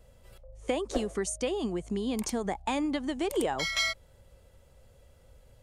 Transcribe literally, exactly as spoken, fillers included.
Thank you for staying with me until the end of the video.